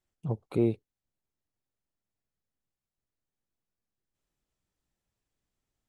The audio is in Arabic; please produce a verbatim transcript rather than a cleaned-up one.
اوكي.